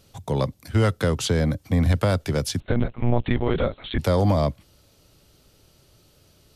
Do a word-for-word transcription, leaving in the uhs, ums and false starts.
hyökkäykseen, niin he päättivät sitten motivoida sitä omaa